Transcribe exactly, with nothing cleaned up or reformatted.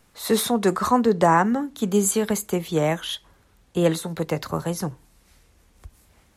Ce sont de grandes dames qui désirent rester vierges, et elles ont peut-être raison.